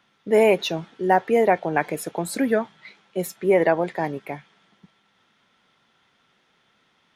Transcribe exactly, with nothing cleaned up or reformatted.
De hecho, la piedra con la que se construyó es piedra volcánica.